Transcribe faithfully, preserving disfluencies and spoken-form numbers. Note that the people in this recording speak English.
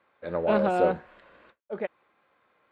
in a while. Uh-huh. So okay.